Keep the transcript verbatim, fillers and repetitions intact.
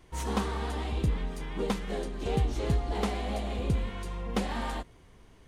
Time with the